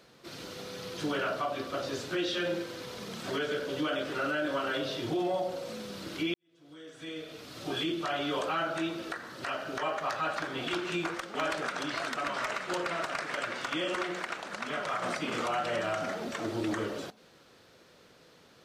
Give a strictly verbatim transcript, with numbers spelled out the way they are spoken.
tuwe na public participation, tuweze kujua ni kina nani wanaishi humo, ili tuweze kulipa hiyo ardhi na kuwapa hati miliki watu kuishi kama makota katika nchi yenu miaka hamsini baada ya uhuru wetu.